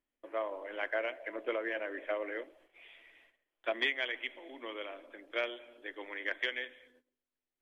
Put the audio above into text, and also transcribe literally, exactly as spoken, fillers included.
Notado en la cara, que no te lo habían avisado, Leo. También al equipo uno de la Central de Comunicaciones,